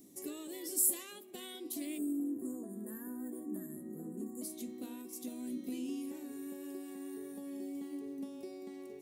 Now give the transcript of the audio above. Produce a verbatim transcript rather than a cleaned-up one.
Score, there's a southbound train pulling out at night. We'll leave this jukebox joint behind.